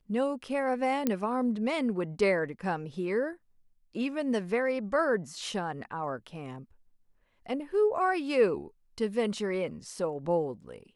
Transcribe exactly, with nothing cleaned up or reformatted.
No caravan of armed men would dare to come here. Even the very birds shun our camp. And who are you to venture in so boldly?"